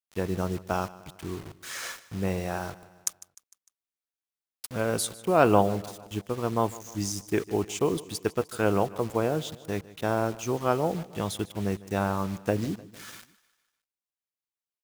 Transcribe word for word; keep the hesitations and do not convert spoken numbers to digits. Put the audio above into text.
puis aller dans des parcs et tout. Mais euh, euh, surtout à Londres, j'ai pas vraiment visité autre chose, puis c'était pas très long comme voyage, c'était quatre jours à Londres, puis ensuite on a été en Italie.